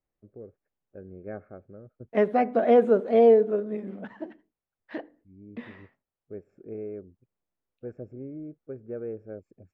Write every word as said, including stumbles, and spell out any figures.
por las migajas, ¿no? Exacto, esos, esos mismos. Sí, sí, sí. Pues, eh, pues así, pues ya ves, as-